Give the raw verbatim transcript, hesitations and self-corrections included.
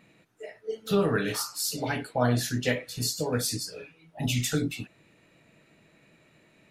Pluralists likewise reject historicism and utopianism.